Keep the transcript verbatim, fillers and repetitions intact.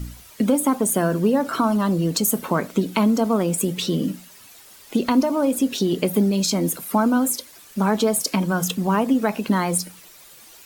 This episode, we are calling on you to support the N double A C P. The N double A C P is the nation's foremost, largest, and most widely recognized